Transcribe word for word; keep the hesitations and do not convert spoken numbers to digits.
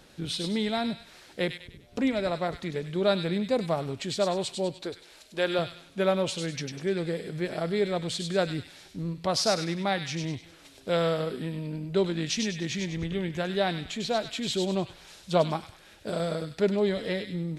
Milan, e prima della partita e durante l'intervallo ci sarà lo spot del, della nostra regione. Credo che avere la possibilità di passare le immagini eh, in, dove decine e decine di milioni di italiani ci, sa, ci sono, insomma, eh, per noi è